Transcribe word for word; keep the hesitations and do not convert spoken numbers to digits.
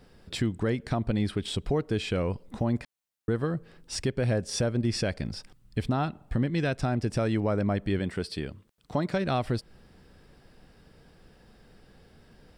Two great companies which support this show, CoinKite River, skip ahead seventy seconds. If not, permit me that time to tell you why they might be of interest to you. CoinKite offers